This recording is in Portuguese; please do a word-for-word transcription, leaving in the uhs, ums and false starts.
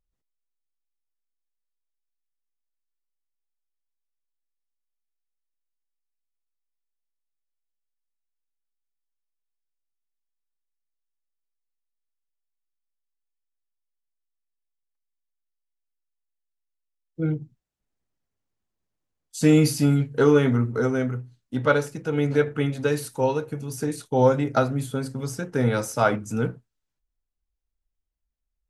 Sim, sim, sim, eu lembro, eu lembro. E parece que também depende da escola que você escolhe as missões que você tem, as sides, né?